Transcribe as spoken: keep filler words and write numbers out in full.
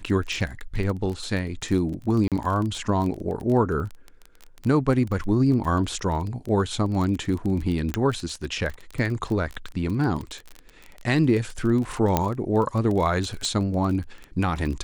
your check payable, say, to William Armstrong or order, nobody but William Armstrong or someone to whom he endorses the check can collect the amount. And if through fraud or otherwise someone not entitled